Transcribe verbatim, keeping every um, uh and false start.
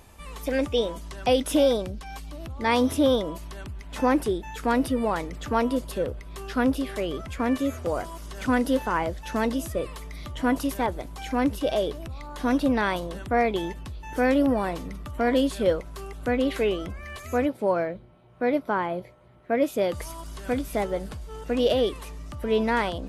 seventeen, eighteen, nineteen, twenty, twenty-one, twenty-two, twenty-three, twenty-four, twenty-five, twenty-six, twenty-seven, twenty-eight, twenty-nine, thirty, thirty-one, thirty-two, thirty-three, thirty-four, thirty-five, thirty-six, thirty-seven, thirty-eight, thirty-nine,